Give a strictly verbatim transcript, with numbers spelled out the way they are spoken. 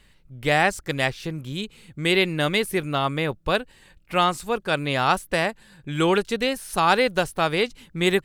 gas connection गी मेरे नमें सिरनामे उप्पर ट्रांसफर करने आस्तै लोड़चदे सारे दस्तावेज मेरे